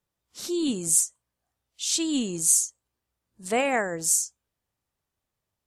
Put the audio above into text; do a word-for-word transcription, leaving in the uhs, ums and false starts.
he's, she's, theirs.